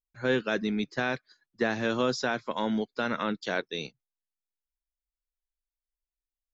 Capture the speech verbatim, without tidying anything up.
کشورهای قدیمی‌تر دهه‌ها صرف آموختن آن کرده‌ایم.